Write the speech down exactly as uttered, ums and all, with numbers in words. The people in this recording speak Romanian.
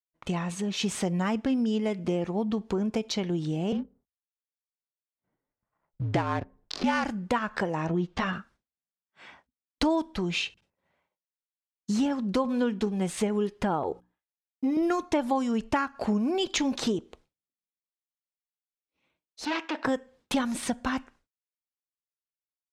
tează și să n-aibă milă de rodul pântecelui ei? Dar chiar dacă l-ar uita, totuși, eu, Domnul Dumnezeul tău, nu te voi uita cu niciun chip. Iată că te-am săpat